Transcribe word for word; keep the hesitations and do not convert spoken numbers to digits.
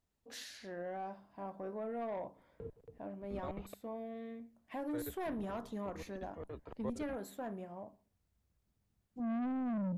豉，还有回锅肉，还有什么洋葱，还有那个蒜苗挺好吃的，里面竟然有蒜苗。嗯，